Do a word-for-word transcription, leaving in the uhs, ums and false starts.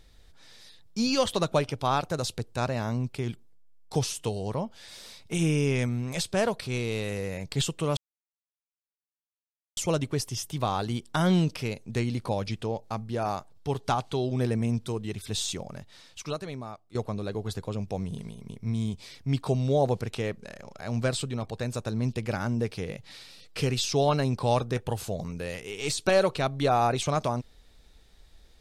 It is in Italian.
Io sto da qualche parte ad aspettare anche costoro e, e spero che, che sotto la suola di questi stivali anche Daily Cogito abbia portato un elemento di riflessione. Scusatemi, ma io quando leggo queste cose un po' mi, mi, mi, mi commuovo, perché è un verso di una potenza talmente grande che, che risuona in corde profonde, e, e spero che abbia risuonato anche